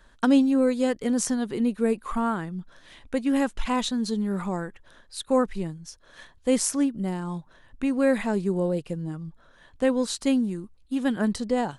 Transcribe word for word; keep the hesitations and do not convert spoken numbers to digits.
I mean, you are yet innocent of any great crime, but you have passions in your heart, scorpions. They sleep now. Beware how you awaken them. They will sting you, even unto death.